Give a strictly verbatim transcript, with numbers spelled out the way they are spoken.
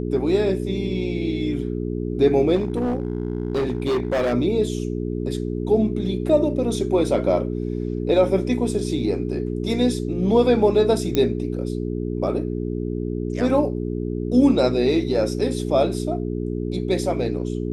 Te voy a decir, de momento, el que para mí es, es complicado, pero se puede sacar. El acertijo es el siguiente. Tienes nueve monedas idénticas, ¿vale? Ya. Pero una de ellas es falsa y pesa menos.